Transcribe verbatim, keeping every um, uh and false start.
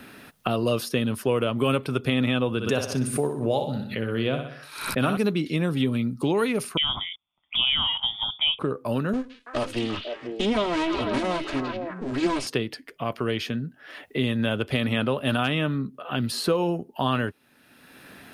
I love staying in Florida. I'm going up to the Panhandle, the, the Destin, Fort Walton area, and I'm going to be interviewing Gloria Froker, owner of the E R A American real estate operation in uh, the Panhandle, and I am I'm so honored